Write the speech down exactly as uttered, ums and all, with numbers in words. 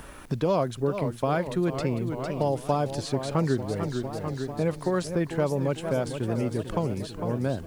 The dogs, working dogs, five dogs, to a team, haul five to six hundred weights, and of course they travel much faster than either ponies or men.